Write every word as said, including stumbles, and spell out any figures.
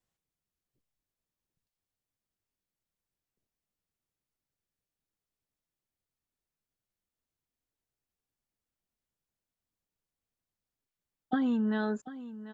Ay, no.